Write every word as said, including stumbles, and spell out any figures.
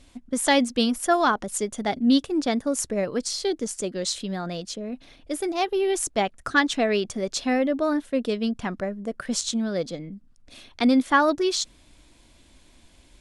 Besides being so opposite to that meek and gentle spirit which should distinguish female nature, is in every respect contrary to the charitable and forgiving temper of the Christian religion, and infallibly